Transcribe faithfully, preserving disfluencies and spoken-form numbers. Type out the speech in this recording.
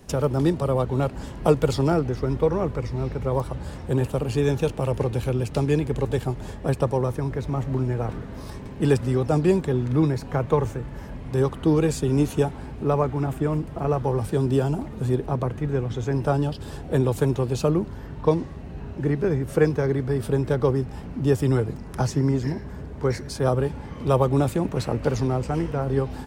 Ahora también para vacunar al personal de su entorno, al personal que trabaja en estas residencias, para protegerles también y que protejan a esta población que es más vulnerable. Y les digo también que el lunes catorce de octubre se inicia la vacunación a la población diana, es decir, a partir de los sesenta años en los centros de salud con gripe, es decir, frente a gripe y frente a COVID diecinueve. Asimismo, pues se abre la vacunación pues al personal sanitario,